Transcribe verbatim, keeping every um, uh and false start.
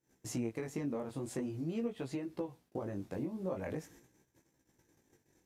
sigue creciendo, ahora son seis mil ochocientos cuarenta y un dólares.